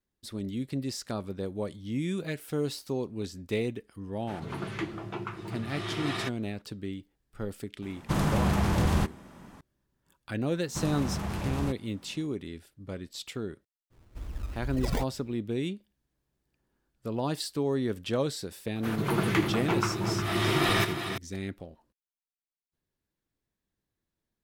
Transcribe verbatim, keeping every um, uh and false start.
when you can discover that what you at first thought was dead wrong can actually turn out to be perfectly right. I know that sounds counterintuitive, but it's true. How can this possibly be? The life story of Joseph found in the book of Genesis is a perfect example.